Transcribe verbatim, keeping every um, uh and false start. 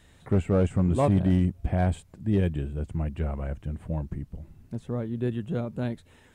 Chris Rice from the Love C D, that. Past the Edges. That's my job. I have to inform people. That's right. You did your job. Thanks.